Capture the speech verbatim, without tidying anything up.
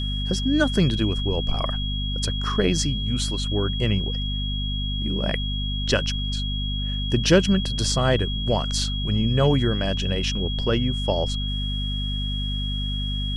has nothing to do with willpower. That's a crazy, useless word anyway. You lack judgment. The judgment to decide at once when you know your imagination will play you false